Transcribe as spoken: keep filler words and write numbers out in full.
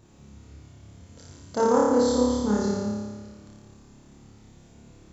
томатный соус на зиму